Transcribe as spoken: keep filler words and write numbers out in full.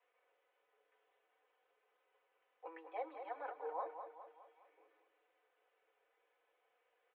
У меня меня Марго.